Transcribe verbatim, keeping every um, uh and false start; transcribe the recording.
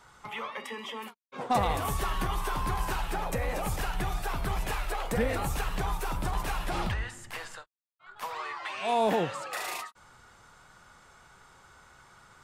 Your attention. Huh. Don't stop, don't stop, don't stop, don't dance. Don't stop, don't stop, don't dance. Don't stop, don't stop, don't dance. This is a boy P S A. Oh.